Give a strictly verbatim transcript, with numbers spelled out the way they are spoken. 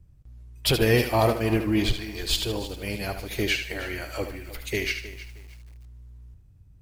Today, automated reasoning is still the main application area of unification.